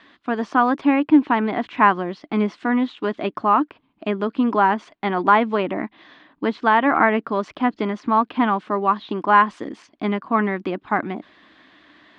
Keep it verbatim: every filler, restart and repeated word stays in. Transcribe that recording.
for the solitary confinement of travelers and is furnished with a clock, a looking-glass, and a live waiter, which latter article is kept in a small kennel for washing glasses in a corner of the apartment.